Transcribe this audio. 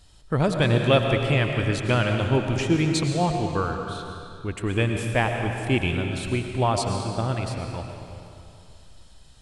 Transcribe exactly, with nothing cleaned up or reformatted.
Her husband had left the camp with his gun in the hope of shooting some wattle birds, which were then fat with feeding on the sweet blossoms of the honeysuckle.